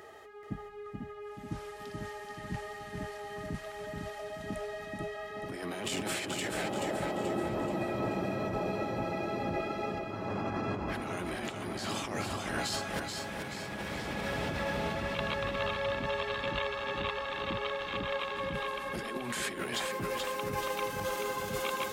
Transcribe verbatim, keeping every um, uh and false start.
We imagine a future. And our imagining is horrifying. But they won't fear it.